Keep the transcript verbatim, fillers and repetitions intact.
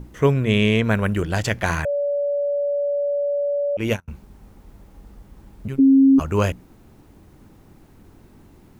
พรุ่งนี้มันวันหยุดราชการหรือยังหยุดเอาด้วย